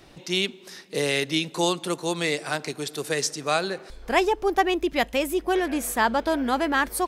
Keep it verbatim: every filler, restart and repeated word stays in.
Eh, di incontro come anche questo festival. Tra gli appuntamenti più attesi quello di sabato nove marzo